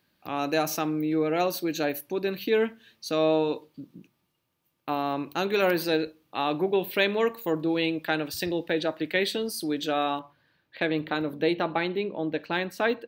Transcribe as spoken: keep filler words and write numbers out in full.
Uh, there are some U R Ls which I've put in here. So um, Angular is a, a Google framework for doing kind of single page applications which are having kind of data binding on the client side.